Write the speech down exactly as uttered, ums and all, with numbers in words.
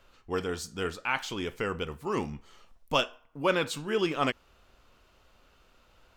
where there's there's actually a fair bit of room. But when it's really unexpected,